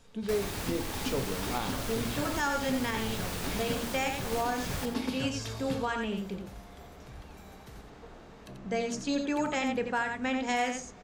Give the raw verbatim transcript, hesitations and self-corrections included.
Do they take children? Ah. In two thousand nine, the intake was increased to one hundred eighty. The institute and department has